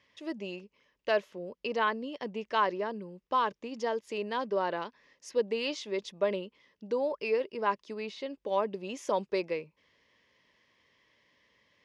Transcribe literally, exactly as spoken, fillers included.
ਵਿਸ਼ਵ ਦੀ ਤਰਫੋਂ ਇਰਾਨੀ ਅਧਿਕਾਰੀਆਂ ਨੂੰ ਭਾਰਤੀ ਜਲ ਸੈਨਾ ਦੁਆਰਾ ਸਵਦੇਸ਼ ਵਿੱਚ ਬਣੇ ਦੋ ਏਅਰ ਇਵੈਕੂਏਸ਼ਨ ਪੌਡ ਵੀ ਸੌਂਪੇ ਗਏ।